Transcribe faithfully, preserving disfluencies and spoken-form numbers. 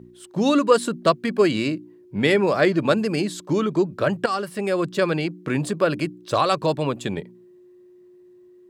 School bus తప్పిపోయి, మేము ఐదు మందిమి స్కూలుకు గంట ఆలస్యంగా వచ్చామని ప్రిన్సిపాల్కి చాలా కోపమొచ్చింది.